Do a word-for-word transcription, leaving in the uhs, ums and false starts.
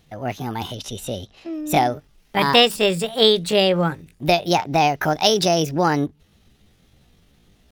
working on my H T C. Mm. So, but uh, this is A J one. Yeah, they're called A Js one.